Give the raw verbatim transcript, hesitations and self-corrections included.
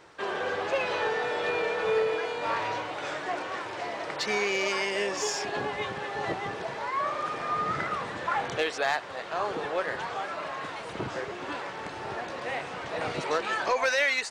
Cheers. There's that. Oh, the water. It's working. Over there, you